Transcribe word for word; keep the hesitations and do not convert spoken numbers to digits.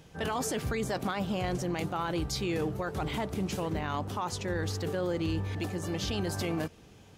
But it also frees up my hands and my body to work on head control now, posture, stability, because the machine is doing the